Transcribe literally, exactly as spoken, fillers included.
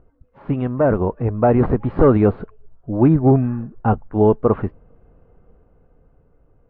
Sin embargo, en varios episodios, Wiggum actuó profesionalmente.